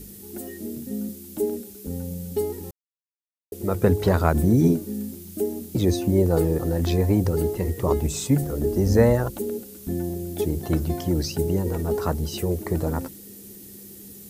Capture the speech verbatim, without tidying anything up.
Je m'appelle Pierre Rabhi, je suis né dans le, en Algérie, dans les territoires du sud, dans le désert. J'ai été éduqué aussi bien dans ma tradition que dans la